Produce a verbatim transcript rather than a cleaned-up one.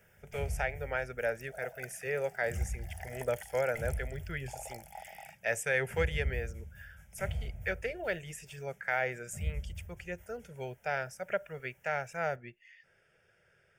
eu tô saindo mais do Brasil, quero conhecer locais, assim, tipo, mundo afora, né? Eu tenho muito isso, assim, essa euforia mesmo. Só que eu tenho uma lista de locais, assim, que, tipo, eu queria tanto voltar, só pra aproveitar, sabe?